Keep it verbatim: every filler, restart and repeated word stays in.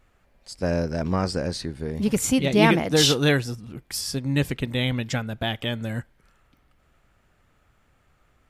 It's the, that Mazda S U V. You can see the yeah, damage. Can, there's, there's significant damage on the back end there.